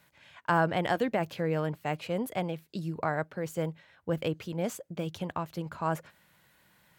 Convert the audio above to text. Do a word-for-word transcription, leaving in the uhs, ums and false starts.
um, and other bacterial infections. And if you are a person with a penis, they can often cause